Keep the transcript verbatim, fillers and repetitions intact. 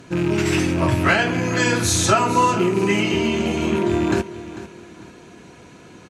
A friend is someone you need.